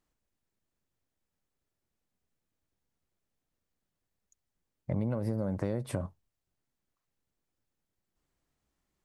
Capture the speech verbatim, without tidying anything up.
En mil novecientos noventa y ocho.